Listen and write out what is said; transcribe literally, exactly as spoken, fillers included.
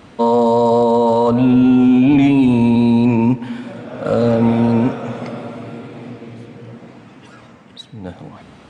الضالين آمين. بسم الله الرحمن الرحيم.